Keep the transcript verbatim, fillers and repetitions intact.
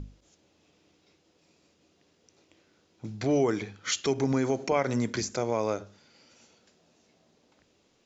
боль чтобы моего парня не приставала